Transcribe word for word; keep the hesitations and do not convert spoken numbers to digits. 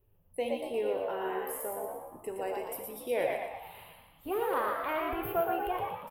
Thank you. I'm so delighted to be here. Yeah, and before we get